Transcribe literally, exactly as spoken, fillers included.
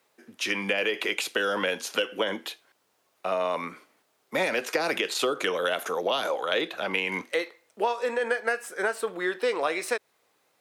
genetic experiments that went, um, man, it's got to get circular after a while, right? I mean, it. Well, and, and that's and that's the weird thing. Like I said,